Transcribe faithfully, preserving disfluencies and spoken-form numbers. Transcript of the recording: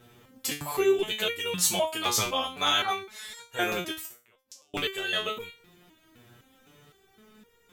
typ sju olika grundsmakerna. Och sen bara, nej, han här har typ olika jävla